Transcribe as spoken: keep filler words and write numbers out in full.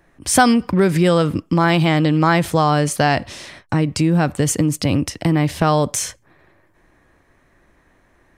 some reveal of my hand and my flaws, that I do have this instinct. And I felt